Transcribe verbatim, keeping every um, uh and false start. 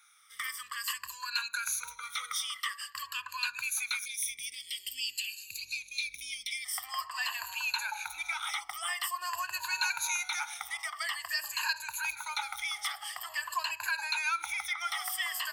Nigga very thirsty, had to drink from a pitcher. You can call me Cannon, I'm hitting on your sister.